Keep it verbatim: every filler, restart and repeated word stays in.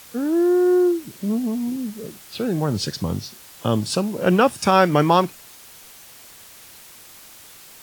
Mm, certainly more than six months. Um, some enough time. My mom